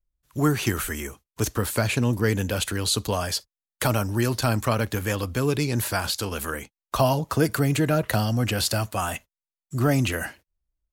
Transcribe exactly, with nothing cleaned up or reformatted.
We're here for you with professional-grade industrial supplies. Count on real-time product availability and fast delivery. Call, click Grainger dot com, or just stop by. Grainger,